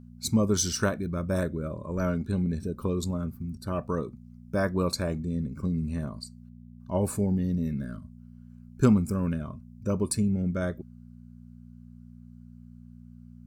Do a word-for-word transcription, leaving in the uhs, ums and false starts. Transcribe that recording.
Smothers distracted by Bagwell, allowing Pillman to hit a clothesline from the top rope. Bagwell tagged in and cleaning house. All four men in now. Pillman thrown out. Double team on Bagwell.